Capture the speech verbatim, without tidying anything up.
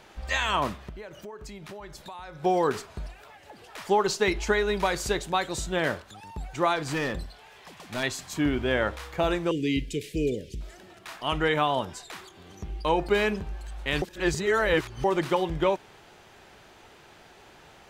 Down. He had fourteen points, five boards. Florida State trailing by six. Michael Snare drives in. Nice two there, cutting the lead to four. Andre Hollins open and is here for the Golden Gopher.